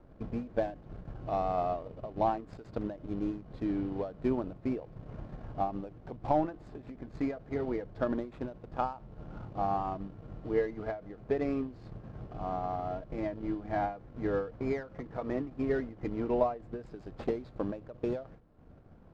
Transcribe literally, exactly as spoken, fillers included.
U V vent uh, line system that you need to uh, do in the field. Um, the components, as you can see up here, we have termination at the top, um, where you have your fittings, uh, and you have your air can come in here. You can utilize this as a chase for makeup air.